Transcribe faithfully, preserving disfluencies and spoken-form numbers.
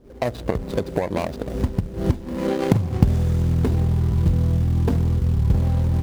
experts at Sportmaster.